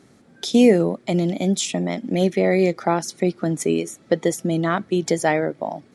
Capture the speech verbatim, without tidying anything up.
Q in an instrument may vary across frequencies, but this may not be desirable.